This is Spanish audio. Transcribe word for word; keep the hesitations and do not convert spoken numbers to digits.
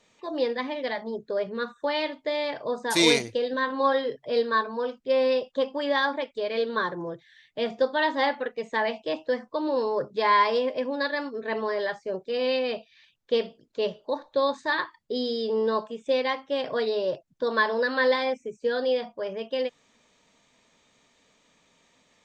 recomiendas el granito? ¿Es más fuerte? O sea, ¿o es Sí, que el mármol, el mármol, qué, qué cuidados requiere el mármol? Esto para saber, porque sabes que esto es como, ya es, es una rem- remodelación que, que, que es costosa y no quisiera que, oye, tomar una mala decisión y después de que